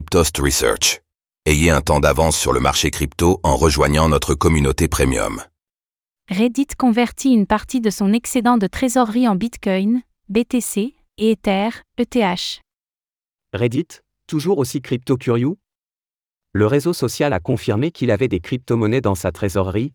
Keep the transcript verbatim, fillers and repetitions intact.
Toast Research. Ayez un temps d'avance sur le marché crypto en rejoignant notre communauté premium. Reddit convertit une partie de son excédent de trésorerie en Bitcoin, B T C, et Ether, E T H. Reddit, toujours aussi crypto-curieux ? Le réseau social a confirmé qu'il avait des crypto-monnaies dans sa trésorerie,